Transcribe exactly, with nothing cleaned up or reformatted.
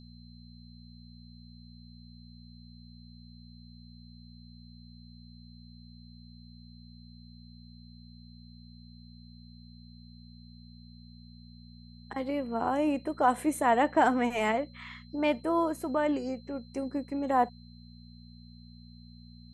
अरे वाह, ये तो काफी सारा काम है यार। मैं तो सुबह लेट उठती हूँ क्योंकि मैं रात